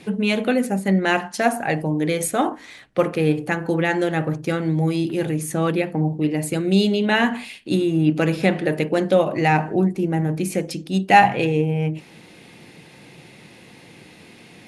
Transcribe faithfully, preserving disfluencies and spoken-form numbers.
Los miércoles hacen marchas al Congreso porque están cobrando una cuestión muy irrisoria como jubilación mínima. Y, por ejemplo, te cuento la última noticia chiquita. eh,